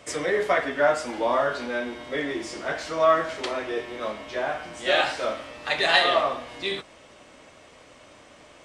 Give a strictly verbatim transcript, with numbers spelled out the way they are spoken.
So maybe if I could grab some large and then maybe some extra large if you want to get, you know, jacked and stuff. Yeah. So, I got it. Um, Dude.